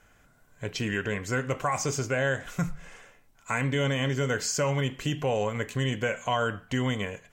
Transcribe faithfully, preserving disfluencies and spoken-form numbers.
achieve your dreams. The process is there. I'm doing it, Andy's doing it. There's so many people in the community that are doing it.